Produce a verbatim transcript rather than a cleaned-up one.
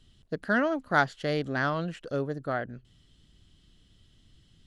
The Colonel and Crossjay lounged over the garden.